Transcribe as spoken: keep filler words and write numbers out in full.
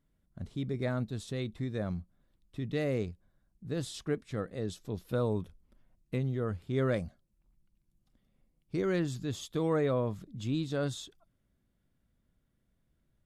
And he began to say to them, Today this scripture is fulfilled in your hearing. Here is the story of Jesus